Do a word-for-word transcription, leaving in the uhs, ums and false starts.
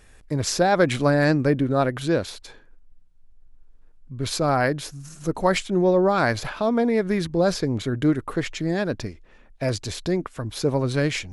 In a savage land, they do not exist. Besides, the question will arise, how many of these blessings are due to Christianity, as distinct from civilization?